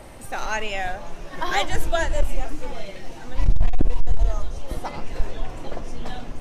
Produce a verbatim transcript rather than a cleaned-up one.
It's the audio. Oh. I just bought this yesterday. I'm gonna try it with a little sock.